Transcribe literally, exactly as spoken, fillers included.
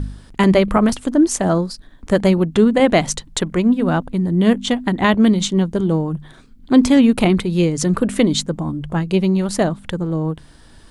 And they promised for themselves that they would do their best to bring you up in the nurture and admonition of the Lord, until you came to years and could finish the bond by giving yourself to the Lord.